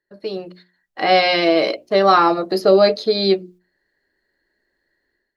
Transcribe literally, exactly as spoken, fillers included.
Assim, é, sei lá, uma pessoa que